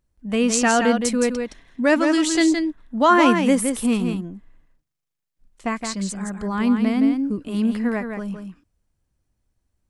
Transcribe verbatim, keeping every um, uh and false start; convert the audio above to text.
They, they shouted, shouted to it, it Revolution, Revolution, why, why this king? king? Factions, Factions are blind men who aim correctly. correctly.